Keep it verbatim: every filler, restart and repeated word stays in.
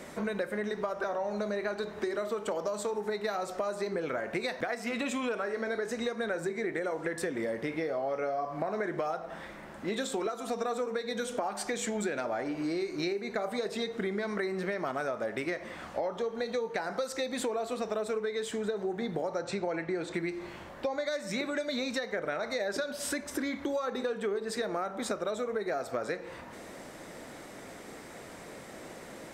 हमने डेफिनेटली बात है अराउंड मेरे ख्याल से तेरह सौ चौदह सौ रुपए के आसपास ये मिल रहा है। ठीक है गाइस, ये जो शूज है ना ये मैंने बेसिकली अपने नजदीकी रिटेल आउटलेट से लिया है। ठीक है, और आप मानो मेरी बात, ये जो सोलह सौ सत्रह सौ रुपए के जो स्पार्क्स के शूज़ है ना भाई, ये ये भी काफ़ी अच्छी एक प्रीमियम रेंज में माना जाता है। ठीक है, और जो अपने जो कैंपस के भी सोलह सौ सत्रह सौ रुपए के शूज़ है वो भी बहुत अच्छी क्वालिटी है उसकी भी। तो हमें गाइस ये वीडियो में यही चेक कर रहा है ना कि S M six three to article जो है जिसकी एम आर पी सत्रह सौ रुपये के आसपास है,